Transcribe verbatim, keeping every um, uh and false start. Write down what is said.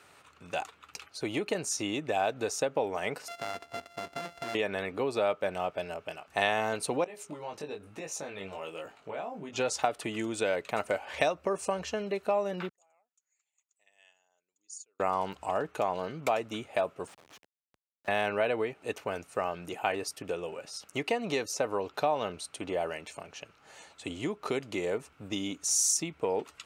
that. So you can see that the sepal length, and then it goes up and up and up and up. And so what if we wanted a descending order? Well, we just have to use a kind of a helper function they call in dplyr, and we surround our column by the helper function. And right away, it went from the highest to the lowest. You can give several columns to the arrange function. So you could give the sepal